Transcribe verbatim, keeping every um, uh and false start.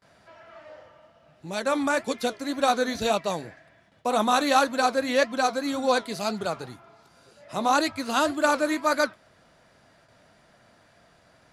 Madam, मैं खुद क्षत्रिय बिरादरी से आता हूँ, पर हमारी आज बिरादरी एक बिरादरी है, वो है किसान बिरादरी। हमारी किसान बिरादरी पर अगर